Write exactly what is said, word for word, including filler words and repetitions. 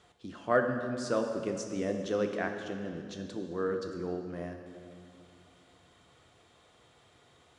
He hardened himself against the angelic action and the gentle words of the old man.